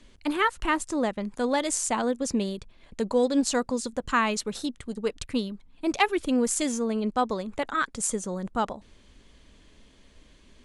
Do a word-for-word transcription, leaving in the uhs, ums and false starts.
At half past eleven, the lettuce salad was made, the golden circles of the pies were heaped with whipped cream, and everything was sizzling and bubbling that ought to sizzle and bubble.